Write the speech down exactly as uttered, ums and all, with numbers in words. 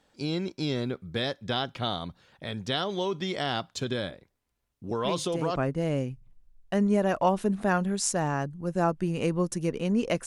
in in bet dot com and download the app today. We're also day brought by day, and yet I often found her sad without being able to get any